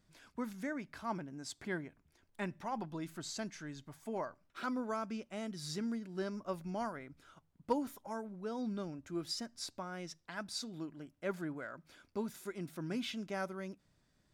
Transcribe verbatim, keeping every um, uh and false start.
were very common in this period, and probably for centuries before. Hammurabi and Zimri Lim of Mari both are well known to have sent spies absolutely everywhere, both for information gathering